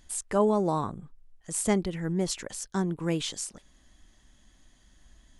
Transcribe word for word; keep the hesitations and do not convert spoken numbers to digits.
"Let's go along," assented her mistress ungraciously.